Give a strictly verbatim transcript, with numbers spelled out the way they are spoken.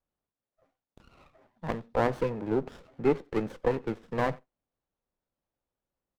And pausing loops, this principle is not